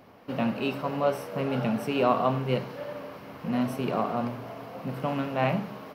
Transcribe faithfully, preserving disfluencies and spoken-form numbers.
chẳng e-commerce hay mình chẳng xê o em thiệt nè xê o em nó không năng đáy